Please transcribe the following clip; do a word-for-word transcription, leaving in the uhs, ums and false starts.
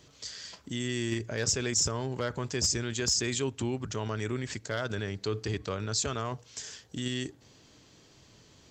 E aí essa eleição vai acontecer no dia seis de outubro, de uma maneira unificada, né, em todo o território nacional. E